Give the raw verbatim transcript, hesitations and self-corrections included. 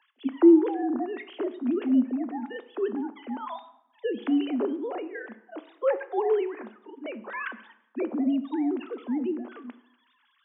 You wouldn't just do anything that this wouldn't tell. So he and the lawyer, a foot lawyer, they wrapped, they couldn't